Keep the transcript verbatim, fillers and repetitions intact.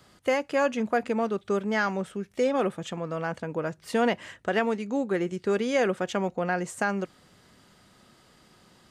Te che oggi in qualche modo torniamo sul tema, lo facciamo da un'altra angolazione, parliamo di Google, editoria e lo facciamo con Alessandro